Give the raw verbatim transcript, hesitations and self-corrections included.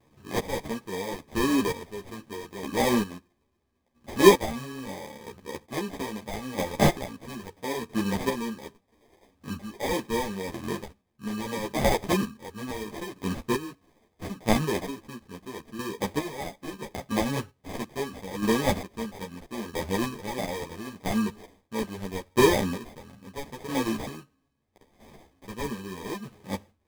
jeg får tænkt at købe det, og så tænkte jeg, at det var jo flere gange, og det var gentagende gange, og jeg ret lang tid har prøvet at give mig sådan ind, at de overfører, hvor det ligger. Men jeg havde bare fundet, at nu har jeg set den spil, den kommende to tusind toogtyve, og det er ikke ret mange sekvenser, og længere sekvenser, måske der hele, eller over hele kampen, når de har været bedre end næsterne. Men derfor så må det sige, så det er det jo ikke.